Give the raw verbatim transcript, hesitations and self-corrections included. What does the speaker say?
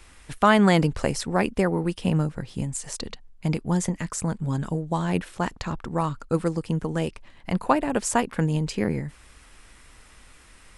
"A fine landing place right there where we came over," he insisted. And it was an excellent one, a wide, flat-topped rock overlooking the lake and quite out of sight from the interior.